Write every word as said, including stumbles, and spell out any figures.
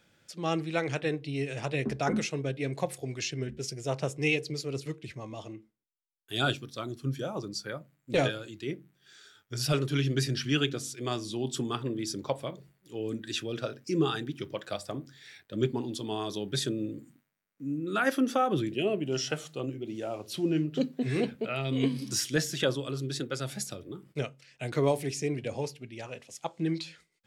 zu machen. Wie lange hat denn die, hat der Gedanke schon bei dir im Kopf rumgeschimmelt, bis du gesagt hast, nee, jetzt müssen wir das wirklich mal machen? Ja, ich würde sagen, fünf Jahre sind es her mit ja. der Idee. Es ist halt natürlich ein bisschen schwierig, das immer so zu machen, wie ich es im Kopf habe. Und ich wollte halt immer einen Videopodcast haben, damit man uns immer so ein bisschen live in Farbe sieht, ja, wie der Chef dann über die Jahre zunimmt. Mhm. Ähm, das lässt sich ja so alles ein bisschen besser festhalten, ne? Ja, dann können wir hoffentlich sehen, wie der Host über die Jahre etwas abnimmt.